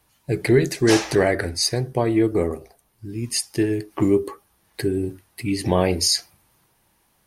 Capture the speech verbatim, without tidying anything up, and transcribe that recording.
A great red dragon sent by your girl leads the group to these mines.